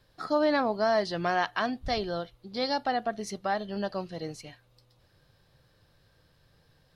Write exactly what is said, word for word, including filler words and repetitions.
Una joven abogada llamada Ann Taylor llega para participar en una conferencia.